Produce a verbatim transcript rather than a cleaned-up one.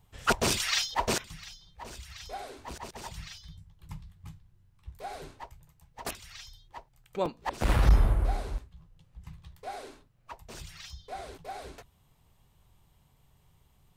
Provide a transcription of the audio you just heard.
Bump.